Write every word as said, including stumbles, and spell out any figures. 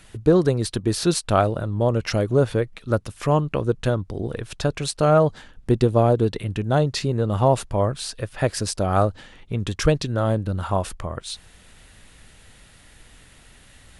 The building is to be systyle and monotriglyphic. Let the front of the temple, if tetrastyle, be divided into nineteen and a half parts, if hexastyle, into twenty-nine and a half parts.